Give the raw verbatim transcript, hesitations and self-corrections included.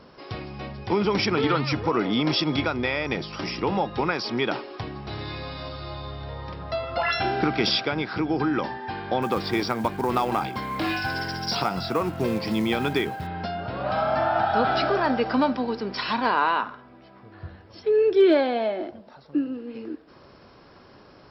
은송 씨는 이런 쥐포를 임신 기간 내내 수시로 먹곤 했습니다. 그렇게 시간이 흐르고 흘러 어느덧 세상 밖으로 나온 아이. 사랑스러운 공주님이었는데요. 너 피곤한데 그만 보고 좀 자라. 신기해. 음.